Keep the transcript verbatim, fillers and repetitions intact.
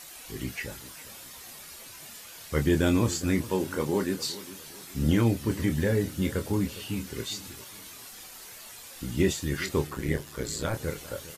Ричард. Победоносный полководец не употребляет никакой хитрости. Если что крепко заперто,